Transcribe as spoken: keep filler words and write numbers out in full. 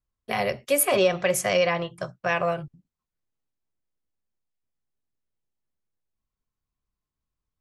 Claro, ¿qué sería empresa de granito? Perdón.